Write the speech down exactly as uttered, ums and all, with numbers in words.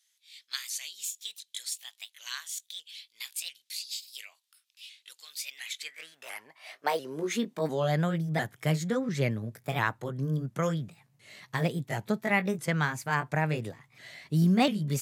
Má zajistit dostatek lásky na celý příští rok. Dokonce na Štědrý den mají muži povoleno líbat každou ženu, která pod ním projde. Ale i tato tradice má svá pravidla. Jí-li by